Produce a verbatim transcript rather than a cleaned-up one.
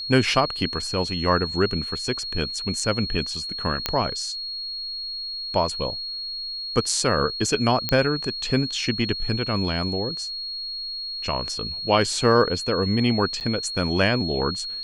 No shopkeeper sells a yard of ribbon for sixpence when sevenpence is the current price. Boswell. But, sir, is it not better that tenants should be dependent on landlords? Johnson. Why, sir, as there are many more tenants than landlords,